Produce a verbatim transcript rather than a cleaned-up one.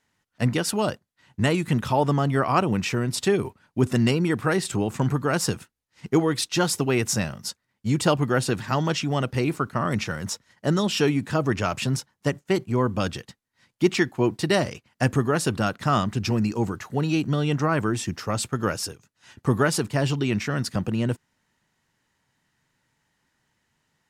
And guess what? Now you can call them on your auto insurance too with the Name Your Price tool from Progressive. It works just the way it sounds. You tell Progressive how much you want to pay for car insurance, and they'll show you coverage options that fit your budget. Get your quote today at Progressive dot com to join the over twenty-eight million drivers who trust Progressive. Progressive Casualty Insurance Company and